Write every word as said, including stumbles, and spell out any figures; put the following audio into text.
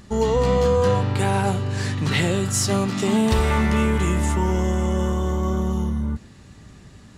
Woke out and had something beautiful.